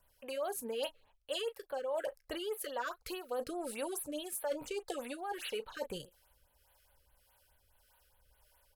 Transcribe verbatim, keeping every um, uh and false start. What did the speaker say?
વિડીયોઝને એક કરોડ ત્રીસ લાખથી વધુ વ્યૂઝની સંચિત વ્યુઅરશિપ હતી.